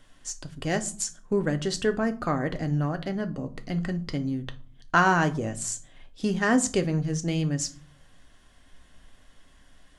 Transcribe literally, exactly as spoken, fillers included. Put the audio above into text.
of guests who register by card and not in a book, and continued, "Ah, yes, he has given his name as